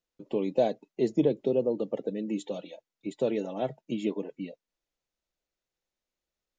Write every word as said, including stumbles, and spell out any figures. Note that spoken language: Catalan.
En l'actualitat és directora del Departament d'Història, Història de l'Art i Geografia.